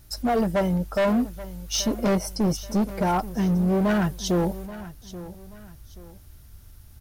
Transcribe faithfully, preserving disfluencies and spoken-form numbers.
Malvenkon, ŝi estis dika en junaĝo.